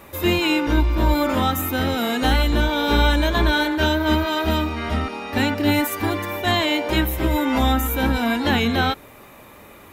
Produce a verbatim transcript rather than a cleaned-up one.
Fii bucuroasă, la la la la la la, că ai crescut fete frumoasă, la la.